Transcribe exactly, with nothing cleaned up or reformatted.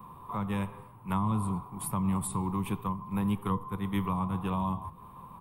V případě nálezu ústavního soudu, že to není krok, který by vláda dělala